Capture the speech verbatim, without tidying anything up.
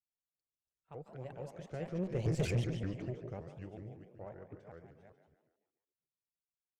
Auch an der Ausgestaltung der hessischen Bibliothek gab es wiederum Mitglieder beteiligt.